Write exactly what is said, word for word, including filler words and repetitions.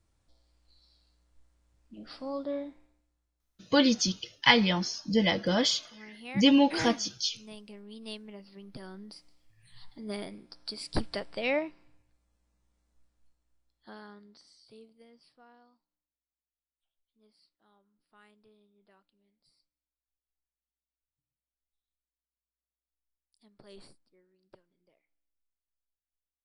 New folder. Politique, alliance de la gauche, démocratique. And then you can rename it as ringtones, and then just keep that there. Um, save this file. Just um find it in your documents and place your ringtone in there.